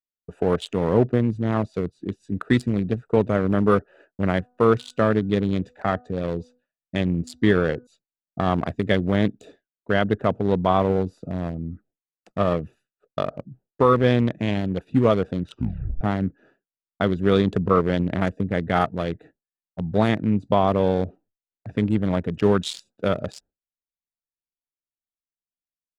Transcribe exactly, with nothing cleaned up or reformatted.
before a store opens now, so it's it's increasingly difficult. I remember when I first started getting into cocktails and spirits, um, I think I went, grabbed a couple of bottles um, of uh, bourbon and a few other things. Time I was really into bourbon, and I think I got like a Blanton's bottle. I think even like a George uh,